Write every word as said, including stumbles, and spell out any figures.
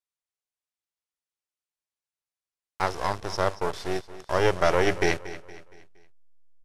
از آن پسر پرسید آیا برای به